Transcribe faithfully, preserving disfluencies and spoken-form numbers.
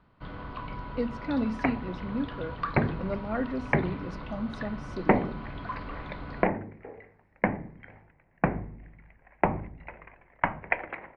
Its county seat is Newkirk, and the largest city is Quonset City.